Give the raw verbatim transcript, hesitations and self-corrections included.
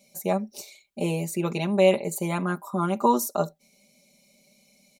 Eh, si lo quieren ver, se llama Chronicles of